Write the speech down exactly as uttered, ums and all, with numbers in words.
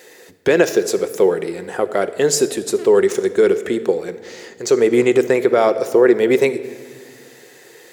benefits of authority and how God institutes authority for the good of people. And, and so maybe you need to think about authority. Maybe you think,